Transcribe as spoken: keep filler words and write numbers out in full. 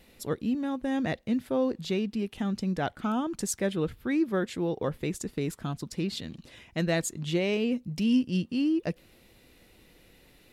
or email them at info j d accounting dot com to schedule a free virtual or face-to-face consultation. And that's J D E E